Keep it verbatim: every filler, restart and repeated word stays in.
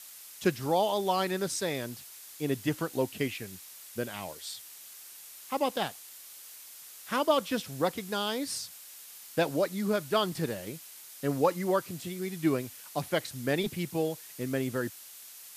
to draw a line in the sand in a different location than ours. How about that? How about just recognize that what you have done today and what you are continuing to doing affects many people in many very